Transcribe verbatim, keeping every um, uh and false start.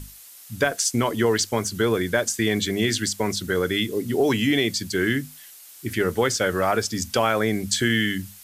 that's not your responsibility. That's the engineer's responsibility. All you need to do, if you're a voiceover artist, is dial in to